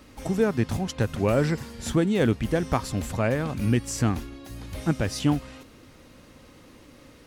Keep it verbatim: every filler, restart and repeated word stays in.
Couvert d'étranges tatouages, soigné à l'hôpital par son frère, médecin. Impatient,